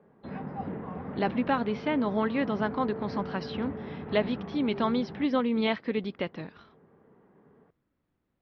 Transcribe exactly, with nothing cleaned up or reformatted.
La plupart des scènes auront lieu dans un camp de concentration, la victime étant mise plus en lumière que le dictateur.